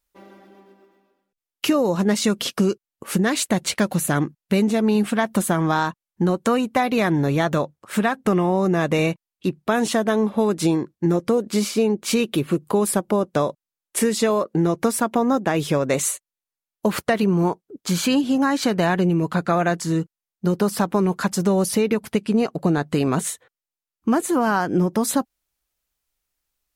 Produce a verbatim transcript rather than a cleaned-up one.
今日お話を聞く船下千佳子さん、ベンジャミン・フラットさんは、能登イタリアンの宿、フラットのオーナーで、一般社団法人能登地震地域復興サポート、通称能登サポの代表です。お二人も地震被害者であるにもかかわらず、能登サポの活動を精力的に行っています。まずは能登サポ